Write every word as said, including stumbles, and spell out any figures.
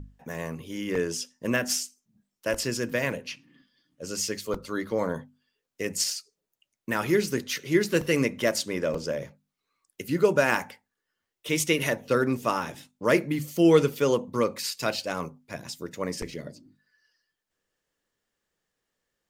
man. He is, and that's that's his advantage as a six foot three corner. It's now here's the here's the thing that gets me though, Zay. If you go back, K-State had third and five right before the Phillip Brooks touchdown pass for twenty-six yards.